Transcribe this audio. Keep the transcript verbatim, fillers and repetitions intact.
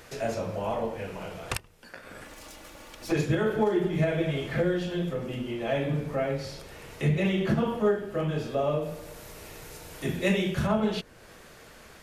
as a model in my life. It says, therefore, if you have any encouragement from being united with Christ, if any comfort from his love, if any common